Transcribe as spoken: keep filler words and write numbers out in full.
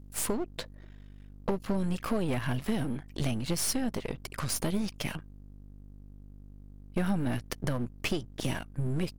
fot och på Nicoya-halvön längre söderut i Costa Rica. Jag har mött de pigga, mycket